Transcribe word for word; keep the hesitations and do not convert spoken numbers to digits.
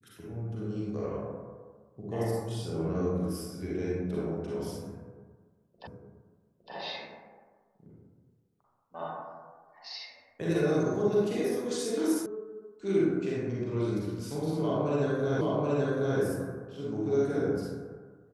本当にいいから、ここから少しでも長く続けたいって思ってますね。確かに。まあ、え、で、なんかこんな継続してくる研究プロジェクトってそもそもあんまりなくない、あんまりなくないですか？それ僕だけなんですか？